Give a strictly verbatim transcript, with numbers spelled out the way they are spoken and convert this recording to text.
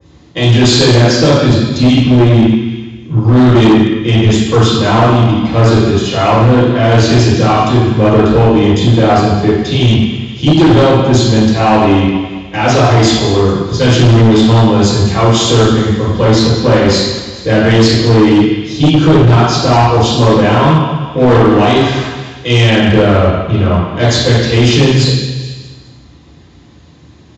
and just say that stuff is deeply rooted in his personality because of his childhood. As his adoptive mother told me in two thousand fifteen, he developed this mentality as a high schooler, essentially when he was homeless and couch surfing from place to place, that basically he could not stop or slow down, or life and uh, you know expectations